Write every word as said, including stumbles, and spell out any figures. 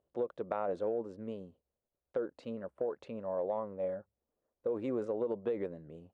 looked about as old as me, thirteen or fourteen or along there, though he was a little bigger than me.